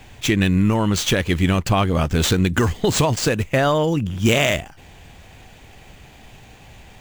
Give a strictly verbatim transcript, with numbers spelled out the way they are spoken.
an enormous check if you don't talk about this. And the girls all said, hell yeah.